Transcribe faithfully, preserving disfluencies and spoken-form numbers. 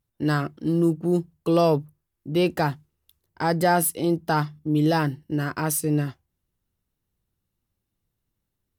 na nnukwu klọb dịka Ajax, Inter Milan na Arsenal.